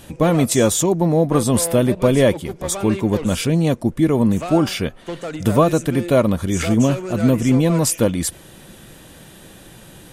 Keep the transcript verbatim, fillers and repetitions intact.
В памяти особым образом стали поляки, поскольку в отношении оккупированной Польши два тоталитарных режима одновременно стали использовать